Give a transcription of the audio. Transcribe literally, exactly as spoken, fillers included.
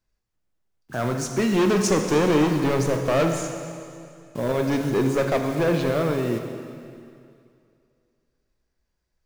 É uma despedida de solteiro aí, de uns rapazes, onde eles acabam viajando e